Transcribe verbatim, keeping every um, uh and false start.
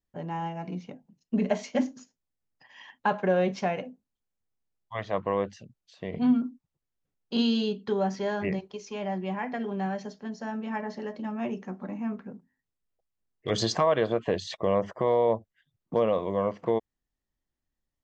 De nada, Galicia. Gracias. Aprovecharé. Pues aprovecha, sí. Mm. ¿Y tú hacia Bien. dónde quisieras viajar? ¿Alguna vez has pensado en viajar hacia Latinoamérica, por ejemplo? Pues he estado varias veces. Conozco, bueno, conozco